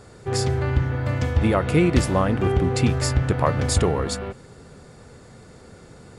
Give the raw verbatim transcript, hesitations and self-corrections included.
The arcade is lined with boutiques, department stores,